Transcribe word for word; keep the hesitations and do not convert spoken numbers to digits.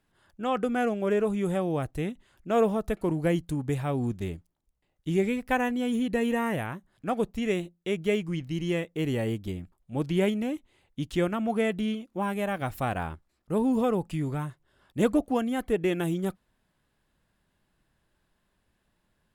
No ndũme rũng'ũrĩ rũhiũhe ũũ atĩ no rũhote kũruga itumbĩ hau thĩ. Igĩgĩkarania ihinda iraya, no gũtirĩ ĩngĩaiguithirie ĩrĩa ĩngĩ. Mũthia-inĩ ikĩona mũgendi wageraga bara. Rũhuho rũkiuga, nĩ ngũkuonia atĩ ndĩ na hinya.